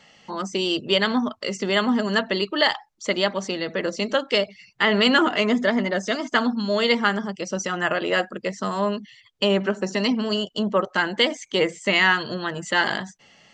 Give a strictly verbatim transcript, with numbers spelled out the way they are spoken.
Como si viéramos, estuviéramos en una película, sería posible, pero siento que al menos en nuestra generación estamos muy lejanos a que eso sea una realidad, porque son eh, profesiones muy importantes que sean humanizadas.